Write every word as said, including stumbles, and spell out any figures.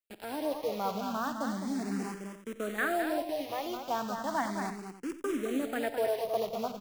ஆரோக்கியமாகவும் மாற்றமும் இருந்தாங்க. இப்போ நான் உங்களுக்கு மணி கிராமத்தை வாழ்ந்தேன். இப்போ என்ன பண்ண போறது சொல்லுங்க.